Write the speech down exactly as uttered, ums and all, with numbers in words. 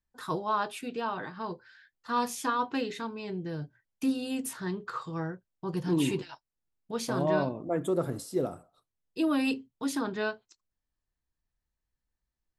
头啊去掉，然后它虾背上面的第一层壳儿我给它去嗯，掉。我想着，哦，那你做的很细了。因为我想着